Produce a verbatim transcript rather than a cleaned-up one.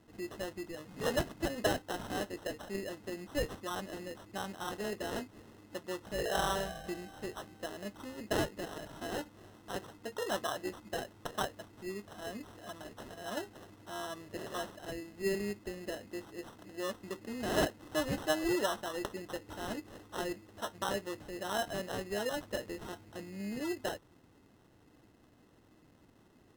I really think that this is worth looking at. So recently, whilst I was in Japan, I passed by Botega and I realized that they have a new that